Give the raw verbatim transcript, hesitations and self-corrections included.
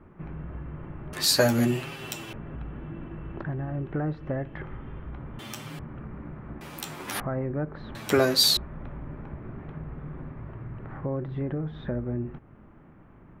seven, and that implies that five x plus four hundred seven